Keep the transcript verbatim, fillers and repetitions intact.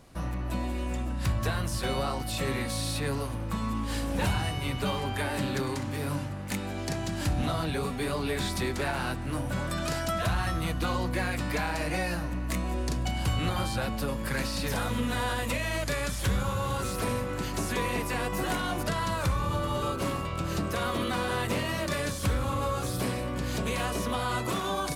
Танцевал через силу, да, недолго любил, но любил лишь тебя одну. Да, недолго горел, но зато красив. Там на небе звезды светят нам в дорогу. Там на небе звезды я смогу